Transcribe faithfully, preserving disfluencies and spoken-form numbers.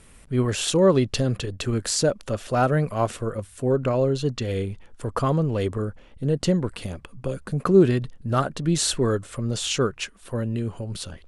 We were sorely tempted to accept the flattering offer of four dollars a day for common labor in a timber camp, but concluded not to be swerved from the search for a new home site.